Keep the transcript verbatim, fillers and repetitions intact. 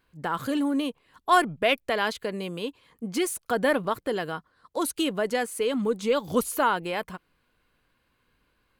داخل ہونے اور بیڈ تلاش کرنے میں جس قدر وقت لگا اس کی وجہ سے مجھے غصہ آ گیا تھا۔